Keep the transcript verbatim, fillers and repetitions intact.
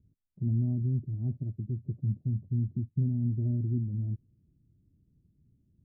أنا ما زلت عشرة في الديسك من حين كنت من أنا صغير جدا يعني.